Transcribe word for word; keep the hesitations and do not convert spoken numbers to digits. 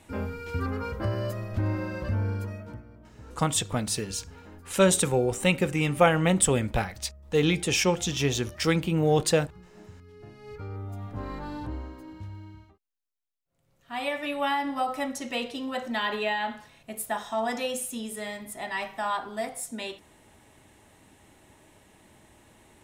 Consequences. First of all, think of the environmental impact. They lead to shortages of drinking water. Hi everyone, welcome to Baking with Nadia. It's the holiday seasons and I thought let's make